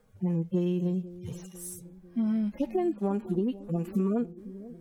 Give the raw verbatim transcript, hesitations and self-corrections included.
on a daily basis. Mm-hmm. Second, once a week, once a month,